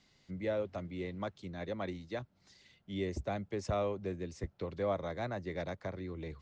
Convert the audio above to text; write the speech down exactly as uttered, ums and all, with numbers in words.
enviado también maquinaria amarilla y esta ha empezado desde el sector de Barragán a llegar acá a Río Lejos.